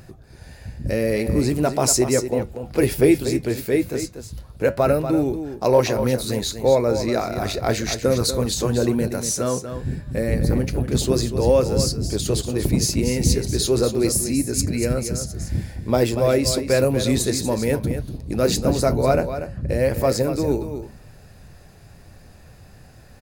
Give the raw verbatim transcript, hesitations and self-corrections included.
É, inclusive na parceria com prefeitos e prefeitas, preparando alojamentos em escolas e a, ajustando as condições de alimentação, é, principalmente com pessoas idosas, pessoas com deficiências, pessoas adoecidas, crianças. Mas nós superamos isso nesse momento e nós estamos agora é, fazendo